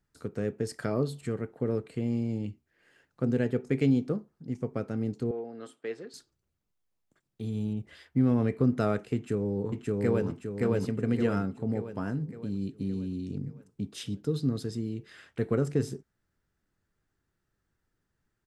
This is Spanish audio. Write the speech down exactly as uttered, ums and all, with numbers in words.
mascota de pescados. Yo recuerdo que cuando era yo pequeñito, mi papá también tuvo unos peces y mi mamá me contaba que yo, que bueno, que a mí siempre me llevaban como pan y, y, y chitos. No sé si recuerdas que es-